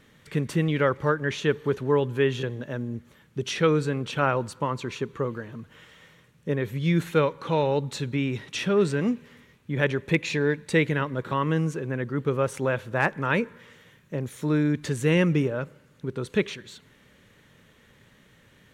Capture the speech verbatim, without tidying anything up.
continued our partnership with World Vision and the Chosen Child Sponsorship Program. And if you felt called to be chosen, you had your picture taken out in the Commons, and then a group of us left that night and flew to Zambia with those pictures.